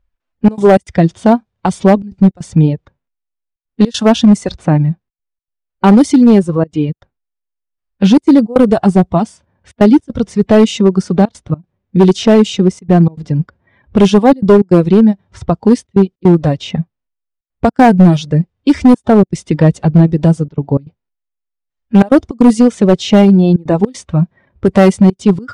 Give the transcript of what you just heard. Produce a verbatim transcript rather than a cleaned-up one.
Но власть кольца ослабнуть не посмеет. Лишь вашими сердцами оно сильнее завладеет. Жители города Азапас, столицы процветающего государства, величающего себя Новдинг, проживали долгое время в спокойствии и удаче. Пока однажды их не стала постигать одна беда за другой. Народ погрузился в отчаяние и недовольство, пытаясь найти выход